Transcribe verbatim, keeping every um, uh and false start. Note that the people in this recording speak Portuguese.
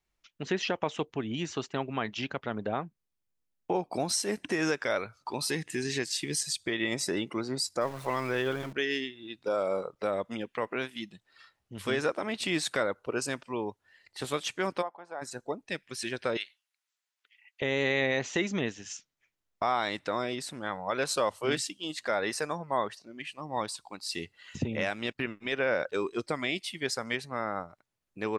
Não sei se já passou por isso, ou se tem alguma dica pra me dar. Pô, com certeza, cara. Com certeza já tive essa experiência aí. Inclusive, você estava falando aí, eu lembrei da, da minha própria vida. Foi Uhum. exatamente isso, cara. Por exemplo, deixa eu só te perguntar uma coisa antes. Há quanto tempo você já tá aí? É, seis meses. Ah, então é isso mesmo. Olha só, foi o Uhum. seguinte, cara. Isso é normal, extremamente normal isso acontecer. É Sim. a minha primeira. Eu, eu também tive essa mesma